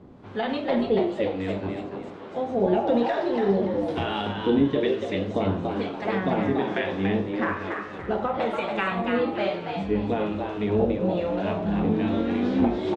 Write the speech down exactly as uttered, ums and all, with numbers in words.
แล้วนี่เป็นสิบสิบนิ้วโอ้โหแล้วตัวนี้ก็คืออ่าตัวนี้จะเป็นเสียงกลางเสียงกลางที่เป็นแปดนิ้วค่ะแล้วก็เป็นเสียงกลางที่เป็นเสียงกลางนิ้วนิ้วนะครับ